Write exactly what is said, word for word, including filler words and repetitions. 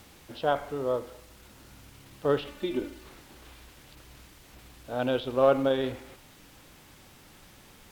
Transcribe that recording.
chapter of First Peter. And as the Lord may